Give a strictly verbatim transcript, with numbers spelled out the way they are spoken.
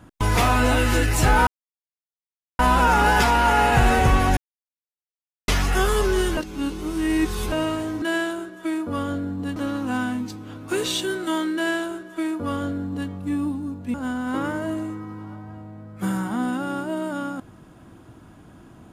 all of the time. I'm in a belief and everyone that aligns, wishing on everyone that you would be mine.